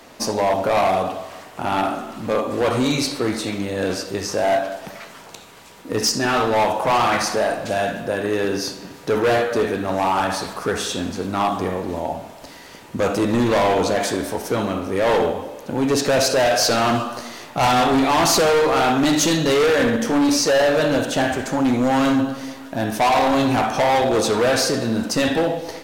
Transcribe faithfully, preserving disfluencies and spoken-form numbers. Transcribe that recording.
It's the law of God. Uh, but what he's preaching is is that it's now the law of Christ that, that, that is directive in the lives of Christians and not the old law. But the new law was actually the fulfillment of the old. And we discussed that some. Uh, we also uh, mentioned there in twenty-seven of chapter twenty-one and following how Paul was arrested in the temple.